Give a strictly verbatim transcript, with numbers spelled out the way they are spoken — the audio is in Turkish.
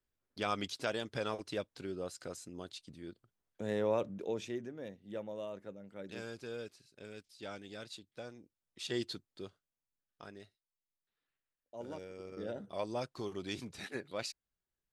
Ya Mkhitaryan penaltı yaptırıyordu az kalsın maç gidiyordu. E, o, o şey değil mi? Yamalı arkadan kaydır. Evet, evet, evet, yani gerçekten şey tuttu. Hani Allah korudu eee, ya. Allah korudu Inter.